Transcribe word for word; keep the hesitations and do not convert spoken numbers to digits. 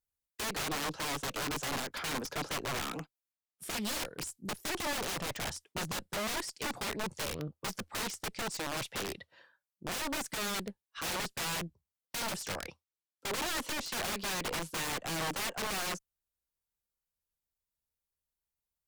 big governmental titles like Amazon dot com was completely wrong. For years, the thinking on antitrust was that the most important thing was the price that consumers paid. Low was good, high was bad, end of story. But one of the things she argued is that um, that allows